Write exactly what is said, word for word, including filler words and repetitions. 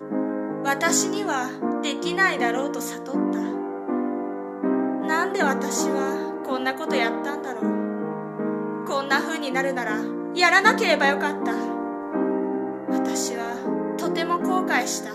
私にはできないだろうと悟った。なんで私はこんなことやったんだろう。こんな風になるならやらなければよかった。私はとても後悔した。